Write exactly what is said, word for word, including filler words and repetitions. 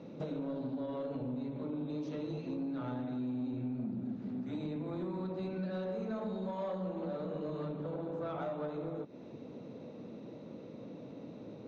والله بكل شيء عليم في بيوت أذن الله أن ترفع ويذكر